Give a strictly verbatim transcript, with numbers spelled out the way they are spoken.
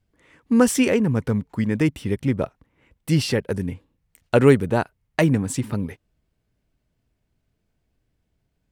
ꯃꯁꯤ ꯑꯩꯅ ꯃꯇꯝ ꯀꯨꯏꯅꯗꯩ ꯊꯤꯔꯛꯂꯤꯕ ꯇꯤ-ꯁꯔꯠ ꯑꯗꯨꯅꯤ꯫ ꯑꯔꯣꯏꯕꯗ ꯑꯩꯅ ꯃꯁꯤ ꯐꯪꯂꯦ꯫